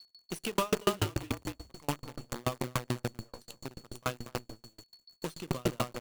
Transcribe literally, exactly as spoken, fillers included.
इसके बाद आप अकाउंट को लॉग इन, उसके बाद